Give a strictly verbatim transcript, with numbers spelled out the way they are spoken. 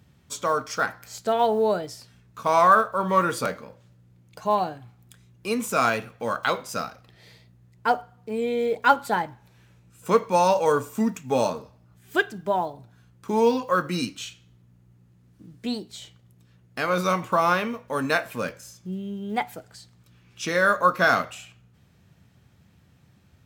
Star Trek. Star Wars. Car or motorcycle? Car. Inside or outside? Out, uh, outside. Football or football? Football. Pool or beach? Beach. Amazon Prime or Netflix? Netflix. Chair or couch?